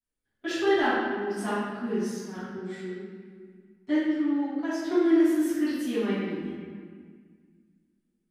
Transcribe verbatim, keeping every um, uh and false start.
Își părea cu sapcâz arcușul, pentru ca strunele să scârție mai bine.